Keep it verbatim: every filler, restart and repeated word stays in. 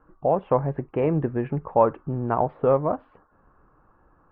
also has a game division called Now Servers.